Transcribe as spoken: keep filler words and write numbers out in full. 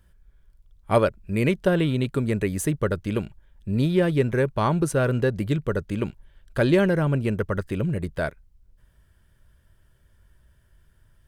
அவர் நினைத்தாலே இனிக்கும் என்ற இசைப் படத்திலும், நீயா என்ற பாம்பு சார்ந்த திகில் படத்திலும், கல்யாணராமன் என்ற படத்திலும் நடித்தார்.